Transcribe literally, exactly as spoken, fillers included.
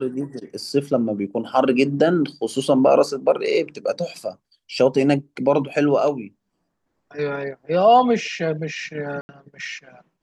دي في الصيف لما بيكون حر جدا، خصوصا بقى راس البر، ايه بتبقى تحفة. الشاطئ هناك برضو حلو قوي. ايوه ايوه، هي اه مش مش مش